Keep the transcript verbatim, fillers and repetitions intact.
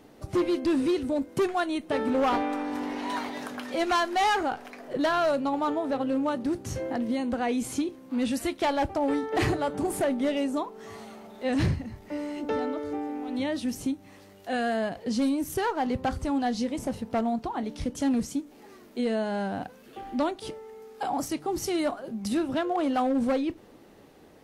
Ces villes de ville vont témoigner de ta gloire. Et ma mère, là, euh, normalement, vers le mois d'août, elle viendra ici. Mais je sais qu'elle attend, oui, elle attend sa guérison. Euh, il y a un autre témoignage aussi. Euh, J'ai une sœur, elle est partie en Algérie, ça fait pas longtemps, elle est chrétienne aussi. Et euh, donc, c'est comme si Dieu vraiment, il l'a envoyé